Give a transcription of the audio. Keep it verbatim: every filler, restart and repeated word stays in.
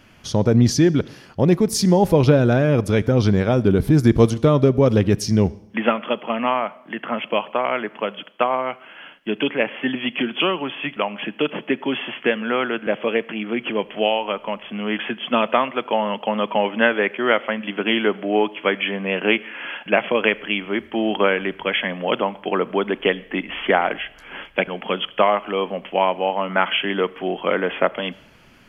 sont admissibles. On écoute Simon Forget-Allaire, directeur général de l'Office des producteurs de bois de la Gatineau. Les entrepreneurs, les transporteurs, les producteurs, il y a toute la sylviculture aussi. Donc, c'est tout cet écosystème-là là, de la forêt privée qui va pouvoir euh, continuer. C'est une entente là, qu'on, qu'on a convenue avec eux afin de livrer le bois qui va être généré de la forêt privée pour euh, les prochains mois, donc pour le bois de qualité sciage. Fait que nos producteurs là, vont pouvoir avoir un marché là, pour euh, le sapin